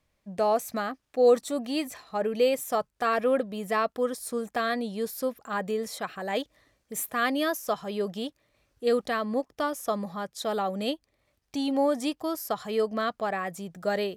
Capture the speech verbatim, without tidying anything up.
दसमा, पोर्चुगिजहरूले सत्तारूढ बिजापुर सुल्तान युसुफ आदिल शाहलाई स्थानीय सहयोगी, एउटा मुक्त समूह चलाउने, टिमोजीको सहयोगमा पराजित गरे।